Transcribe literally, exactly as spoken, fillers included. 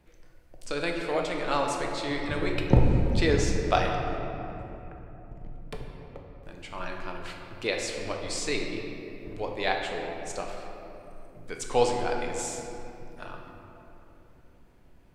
So thank you for watching, and I'll speak to you in a week. Cheers, bye. And try and kind of guess from what you see what the actual stuff that's causing that is.